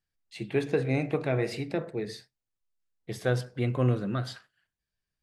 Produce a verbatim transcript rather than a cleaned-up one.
Si tú estás bien en tu cabecita, pues estás bien con los demás.